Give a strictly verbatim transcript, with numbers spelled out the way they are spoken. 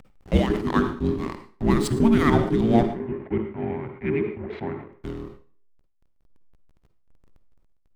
Oh, I, I, wait, see, one thing I don't think a lot of people put uh, any foresight